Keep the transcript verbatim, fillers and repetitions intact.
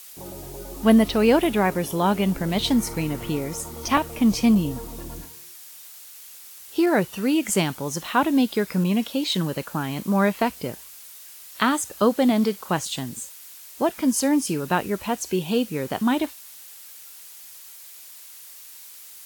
When the Toyota driver's login permission screen appears, tap Continue. Here are three examples of how to make your communication with a client more effective. Ask open-ended questions. What concerns you about your pet's behavior that might affect